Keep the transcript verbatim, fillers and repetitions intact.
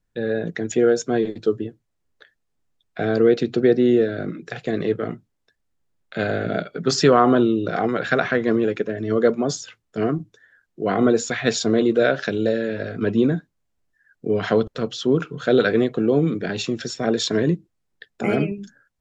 آه، كان في رواية اسمها يوتوبيا. آه، رواية يوتوبيا دي آه، بتحكي عن إيه بقى؟ آه، بصي، هو عمل عمل خلق حاجة جميلة كده. يعني هو جاب مصر، تمام، وعمل الساحل الشمالي ده خلاه مدينة، وحوطها بسور، وخلى الأغنياء كلهم عايشين في الساحل الشمالي، تمام. ايوه.